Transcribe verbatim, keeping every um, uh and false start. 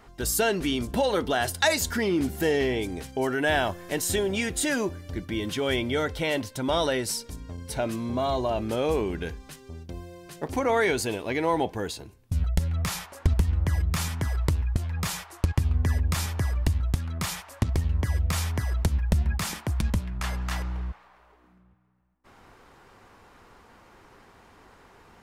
The Sunbeam Polar Blast ice cream thing! Order now, and soon you too could be enjoying your canned tamales Tamala mode. Or put Oreos in it like a normal person.